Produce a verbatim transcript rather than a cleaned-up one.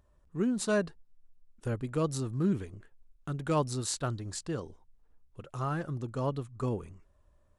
Rune said, "There be gods of moving, and gods of standing still, but I am the god of going."